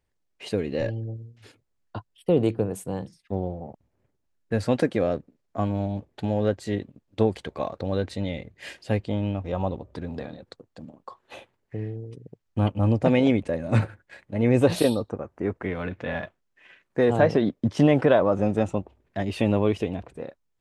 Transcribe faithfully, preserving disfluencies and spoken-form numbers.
一人えで。ー、あ、一人で行くんですね。そう。で、その時は、あの、友達、同期とか友達に、最近なんか山登ってるんだよね、とか言っても、なんか、えー、な、何のためにみたいな何目指してんのとかってよく言われて。で、最初はい。いちねんくらいは全然その、あ一緒に登る人いなくて。